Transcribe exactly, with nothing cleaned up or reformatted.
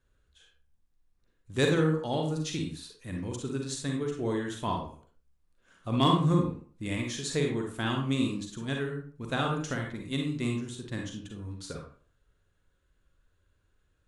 Thither all the chiefs and most of the distinguished warriors followed, among whom the anxious Hayward found means to enter without attracting any dangerous attention to himself.